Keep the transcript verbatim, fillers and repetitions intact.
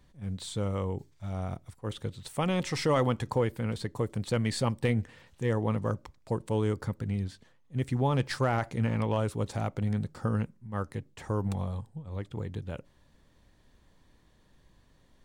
And so, uh, of course, because it's a financial show, I went to Koyfin. I said, Koyfin, send me something. They are one of our portfolio companies. And if you want to track and analyze what's happening in the current market turmoil, I like the way I did that.